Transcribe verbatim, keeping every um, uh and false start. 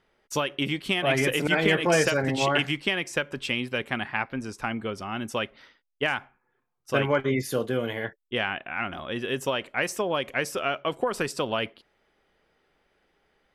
It's like if you can't like, accept, if you can't accept the ch- if you can't accept the change that kind of happens as time goes on, it's like, yeah. It's then like, what are you still doing here? Yeah, I don't know. It, it's like I still like I still uh, of course I still like